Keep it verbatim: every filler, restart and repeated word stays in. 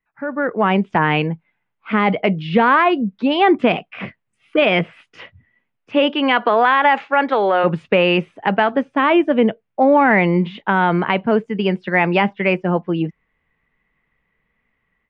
Herbert Weinstein had a gigantic cyst taking up a lot of frontal lobe space, about the size of an orange. Um, I posted the Instagram yesterday, so hopefully you